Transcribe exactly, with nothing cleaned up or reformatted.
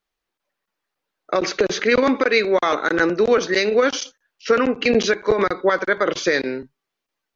Els que escriuen per igual en ambdues llengües són un quinze coma quatre per cent.